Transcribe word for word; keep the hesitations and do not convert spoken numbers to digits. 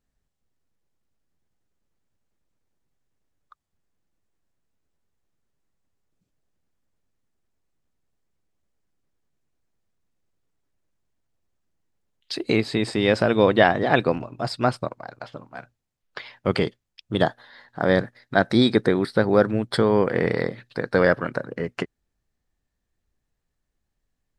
Sí, sí, sí, es algo ya, ya algo mo- más, más normal, más normal. Ok, mira, a ver, a ti que te gusta jugar mucho, eh, te, te voy a preguntar, eh, ¿qué,